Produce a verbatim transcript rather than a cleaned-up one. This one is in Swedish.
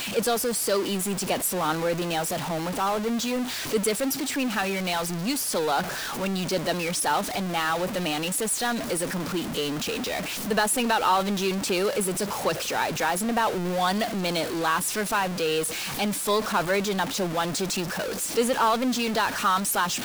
It's also so easy to get salon-worthy nails at home with Olive and June. The difference between how your nails used to look when you did them yourself and now with the Mani system is a complete game changer. The best thing about Olive and June too is it's a quick dry. Dries in about one minute, lasts for five days, and full coverage in up to one to two coats. Visit olive and june dot com slash